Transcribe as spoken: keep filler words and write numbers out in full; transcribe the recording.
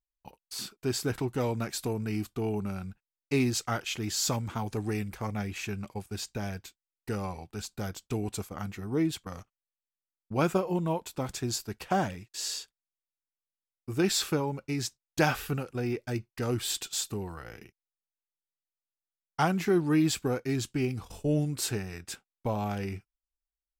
this little girl next door, Neve Dornan, is actually somehow the reincarnation of this dead girl, this dead daughter for Andrea Riseborough. Whether or not that is the case, this film is definitely a ghost story. Andrea Riseborough is being haunted by